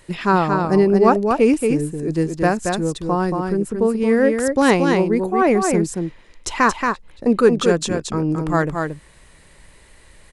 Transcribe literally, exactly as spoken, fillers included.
How, how and in and what, in what cases, cases it is best, best to apply, apply the principle here explained will require, will require some tact, tact and good, and good judgment, judgment on the part of